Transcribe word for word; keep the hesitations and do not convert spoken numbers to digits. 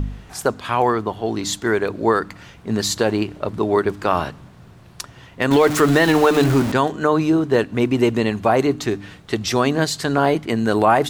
It's the power of the Holy Spirit at work in the study of the Word of God. And Lord, for men and women who don't know you, that maybe they've been invited to, to join us tonight in the live